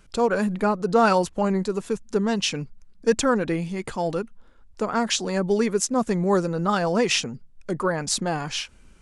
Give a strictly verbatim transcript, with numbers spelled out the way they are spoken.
Toda had got the dials pointing to the fifth dimension. Eternity, he called it, though actually I believe it's nothing more than annihilation, a grand smash.